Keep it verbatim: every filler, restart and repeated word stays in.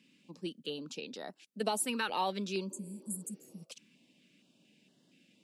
complete game changer. The best thing about Olive and June is it's a collection.